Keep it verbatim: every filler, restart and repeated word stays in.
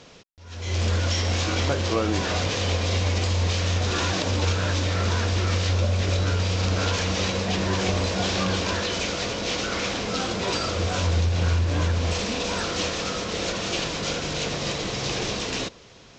はい、ドライビング。